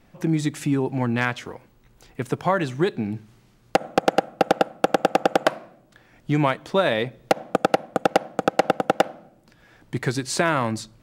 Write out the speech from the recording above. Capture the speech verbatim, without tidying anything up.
The music feel more natural. If the part is written, you might play because it sounds